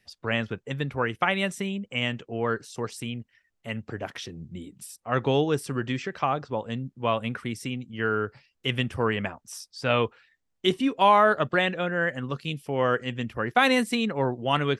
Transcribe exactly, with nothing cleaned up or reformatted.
brands with inventory financing and or sourcing and production needs. Our goal is to reduce your COGS while in while increasing your inventory amounts. So if you are a brand owner and looking for inventory financing or want to